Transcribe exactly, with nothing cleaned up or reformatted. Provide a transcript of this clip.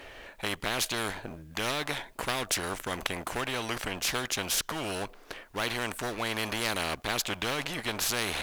Hey, Pastor Doug Croucher from Concordia Lutheran Church and School right here in Fort Wayne, Indiana. Pastor Doug, you can say